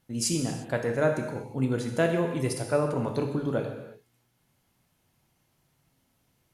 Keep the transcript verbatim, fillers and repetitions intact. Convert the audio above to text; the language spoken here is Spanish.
Medicina, catedrático universitario y destacado promotor cultural.